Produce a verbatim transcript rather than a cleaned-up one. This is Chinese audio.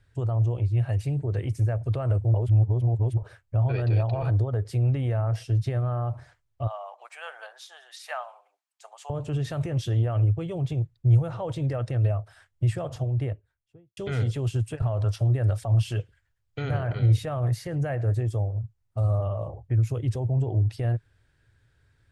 作当中已经很辛苦的一直在不断的工作，然后呢，你要花很多的精力啊、时间啊，呃，我觉得人是像怎么说，就是像电池一样，你会用尽，你会耗尽掉电量，你需要充电，所以休息就是最好的充电的方式。嗯、那你像现在的这种呃，比如说一周工作五天。